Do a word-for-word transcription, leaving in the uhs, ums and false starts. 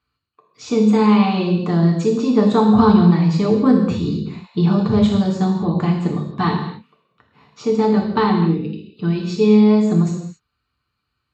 现在的经济的状况有哪一些问题？以后退休的生活该怎么办？现在的伴侣有一些什么